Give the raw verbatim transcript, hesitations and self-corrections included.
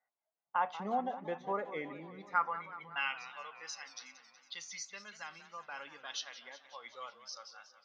اکنون به طور علمی می‌توانیم این مرزها را بسنجیم که سیستم زمین را برای بشریت پایدار می‌سازند.